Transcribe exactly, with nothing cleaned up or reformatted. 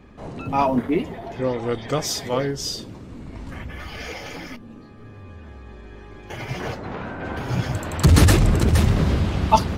A und B? Ja, wer das weiß. Ach,